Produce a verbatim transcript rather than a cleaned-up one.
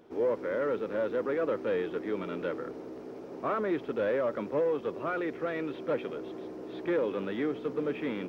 warfare as it has every other phase of human endeavor. Armies today are composed of highly trained specialists, skilled in the use of the machine